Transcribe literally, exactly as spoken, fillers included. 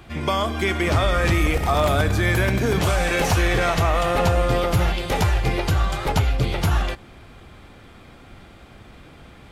बांके बिहारी आज रंग बरस रहा।